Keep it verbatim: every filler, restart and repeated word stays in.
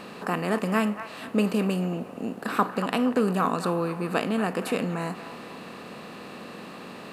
cả đấy là tiếng Anh. Mình thì mình học tiếng Anh từ nhỏ rồi, vì vậy nên là cái chuyện mà